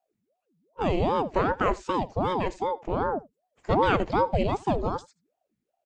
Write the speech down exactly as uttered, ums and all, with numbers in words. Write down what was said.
Aí, então, passeio com ele assim, pô. Fica tranquilo, assim, gosto.